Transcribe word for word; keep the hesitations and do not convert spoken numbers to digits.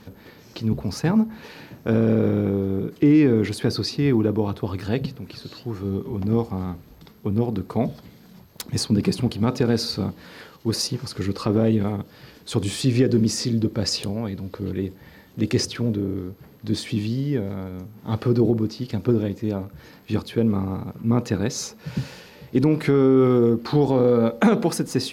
qui nous concerne. Euh, et euh, je suis associé au laboratoire grec, donc qui se trouve euh, au nord, euh, au nord de Caen. Et ce sont des questions qui m'intéressent euh, aussi parce que je travaille euh, sur du suivi à domicile de patients et donc euh, les, les questions de, de suivi, euh, un peu de robotique, un peu de réalité euh, virtuelle m'intéressent. Et donc euh, pour, euh, pour cette session,